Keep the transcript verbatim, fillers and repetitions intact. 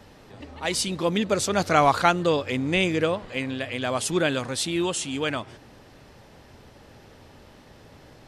Hay cinco mil personas trabajando en negro, en la, en la basura, en los residuos y bueno...